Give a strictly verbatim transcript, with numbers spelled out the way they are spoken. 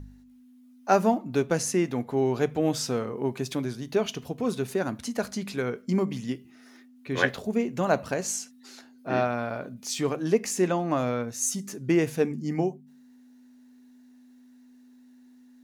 Avant de passer donc aux réponses, heu, aux questions des auditeurs, je te propose de faire un petit article immobilier que j'ai Ouais. trouvé dans la presse, Mmh. heu, sur l'excellent, heu, site B F M Immo.